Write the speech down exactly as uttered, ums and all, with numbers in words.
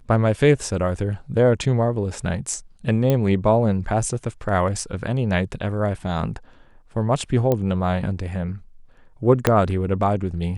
"By my faith," said Arthur, "there are two marvellous knights, and namely Balin passeth the prowess of any knight that ever I found, for much beholden am I unto him. Would God he would abide with me,